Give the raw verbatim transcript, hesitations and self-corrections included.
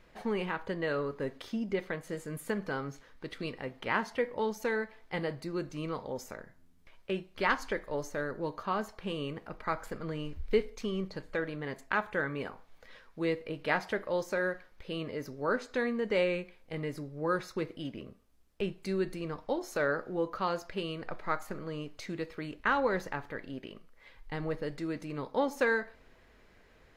Definitely have to know the key differences in symptoms between a gastric ulcer and a duodenal ulcer. A gastric ulcer will cause pain approximately fifteen to thirty minutes after a meal. With a gastric ulcer, pain is worse during the day and is worse with eating. A duodenal ulcer will cause pain approximately two to three hours after eating. And with a duodenal ulcer,